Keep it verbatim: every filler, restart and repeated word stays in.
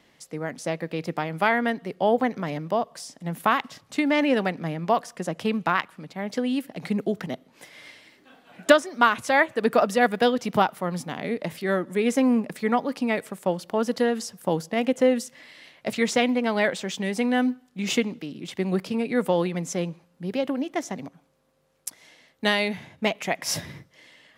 They weren't segregated by environment. They all went in my inbox. And in fact, too many of them went in my inbox because I came back from maternity leave and couldn't open it. It doesn't matter that we've got observability platforms now. If you're raising, if you're not looking out for false positives, false negatives, if you're sending alerts or snoozing them, you shouldn't be. You should be looking at your volume and saying, maybe I don't need this anymore. Now, metrics.